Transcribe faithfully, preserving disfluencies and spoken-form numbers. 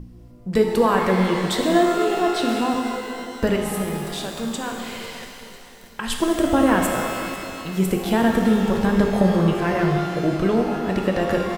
De toate unul cu celălalt nu era ceva prezent. Și atunci aș pune întrebarea asta. Este chiar atât de importantă comunicarea în cuplu? Adică dacă